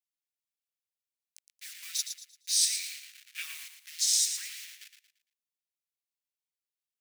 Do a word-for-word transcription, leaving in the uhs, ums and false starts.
You must see how it's slain.